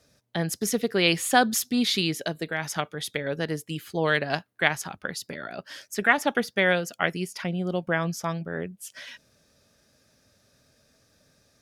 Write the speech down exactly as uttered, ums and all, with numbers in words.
and specifically a subspecies of the grasshopper sparrow that is the Florida grasshopper sparrow. So grasshopper sparrows are these tiny little brown songbirds.